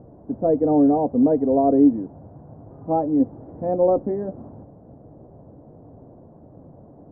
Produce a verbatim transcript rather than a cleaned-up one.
to take it on and off and make it a lot easier. Tighten your handle up here.